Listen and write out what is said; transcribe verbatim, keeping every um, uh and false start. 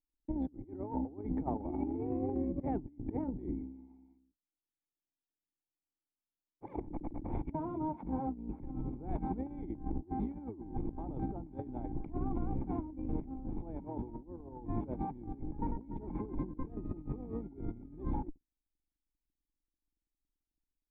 Hiro Oikawa. Andy, Andy. That's me. You on a Sunday night. Playing all the world's best music. We took Benson Boone with Mystic.